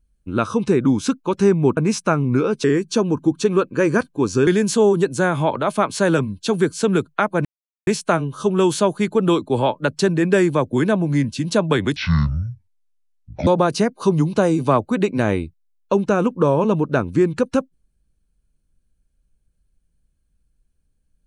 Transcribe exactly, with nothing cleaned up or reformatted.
là không thể đủ sức có thêm một Afghanistan nữa chế trong một cuộc tranh luận gay gắt của giới Liên Xô nhận ra họ đã phạm sai lầm trong việc xâm lược Afghanistan không lâu sau khi quân đội của họ đặt chân đến đây vào cuối năm một nghìn chín trăm bảy mươi chín. Gorbachev không nhúng tay vào quyết định này, ông ta lúc đó là một đảng viên cấp thấp